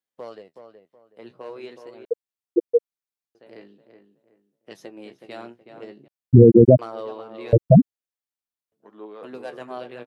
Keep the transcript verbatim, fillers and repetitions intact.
Poder, el hobby, el señor, el, el, el semidesión, el llamado Líbano, un lugar llamado Líbano.